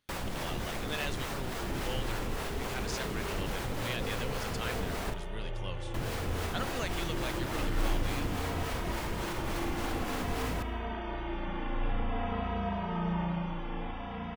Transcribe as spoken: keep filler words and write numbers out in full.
Uh, like, and then as we grew older, we kind of separated a little bit. But yeah, yeah, there was a time there where it was really close. I don't feel like you look like your brother at all, do you?